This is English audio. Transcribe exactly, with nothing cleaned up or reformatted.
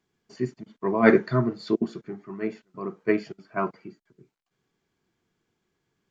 Systems provide a common source of information about a patient's health history.